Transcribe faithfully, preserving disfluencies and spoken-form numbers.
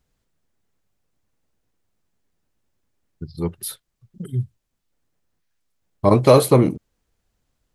بالظبط. هو انت اصلا